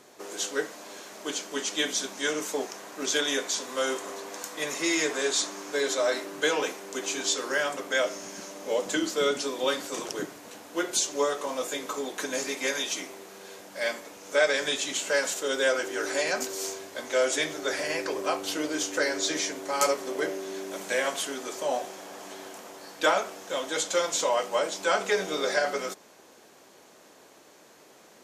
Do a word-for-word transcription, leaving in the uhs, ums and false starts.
This whip, which which gives it beautiful resilience and movement. In here, there's there's a belly which is around about or two thirds of the length of the whip. Whips work on a thing called kinetic energy, and that energy is transferred out of your hand and goes into the handle and up through this transition part of the whip and down through the thong. Don't, no, just turn sideways. Don't get into the habit of